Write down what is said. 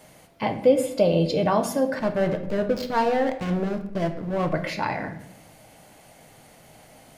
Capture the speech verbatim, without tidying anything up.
At this stage, it also covered Derbyshire and most of Warwickshire.